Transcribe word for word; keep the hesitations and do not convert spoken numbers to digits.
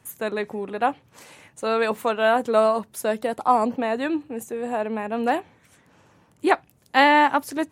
eller kolera. Så vi oppfordrer deg til å oppsøke et annet medium hvis du vil høre mer om det. Ja, eh, absolutt.